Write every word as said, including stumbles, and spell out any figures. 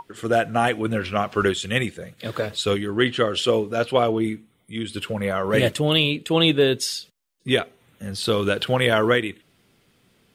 for that night when there's not producing anything. Okay. So your recharge. So that's why we use the twenty hour rating. Yeah, twenty, twenty that's. Yeah. And so that twenty hour rating.